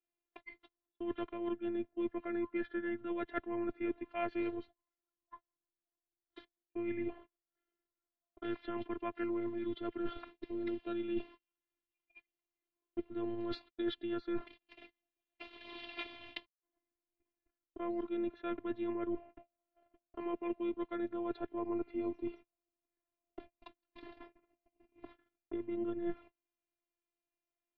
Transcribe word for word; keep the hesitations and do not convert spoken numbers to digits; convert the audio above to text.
સો ટકા ઓર્ગેનિક, કોઈ પ્રકારની પેસ્ટિસાઇડ દવા છાંટવામાં નથી આવતી. ખાસ એ વસ્તુ જોઈ લઈએ. એક જામફળ પાકેલું હોય મેળું છે, આપણે તો એને ઉતારી લઈએ. એકદમ મસ્ત ટેસ્ટી હશે. આ ઓર્ગેનિક શાકભાજી અમારું, આમાં પણ કોઈ પ્રકારની દવા છાંટવામાં નથી આવતી. એ બેંગન